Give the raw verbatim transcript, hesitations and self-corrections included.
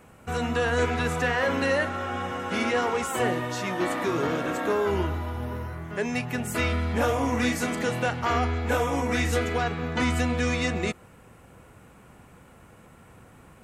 Doesn't understand it. He always said she was good as gold. And he can see no reasons, cause there are no reasons. What reason do you need?